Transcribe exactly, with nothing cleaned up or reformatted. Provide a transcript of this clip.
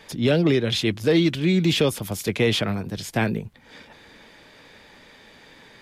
Young leadership, they really show sophistication and understanding.